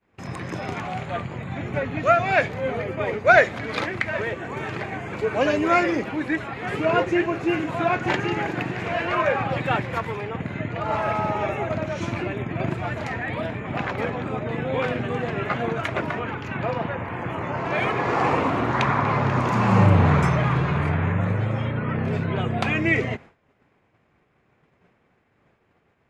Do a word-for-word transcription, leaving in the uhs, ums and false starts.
Wanyanyueni. Siachi hivyo chini, siachi chini. Shika, shika hapo meno. Nini?